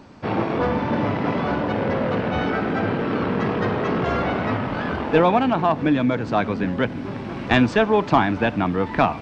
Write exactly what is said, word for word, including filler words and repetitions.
There are one and a half million motorcycles in Britain, and several times that number of cars.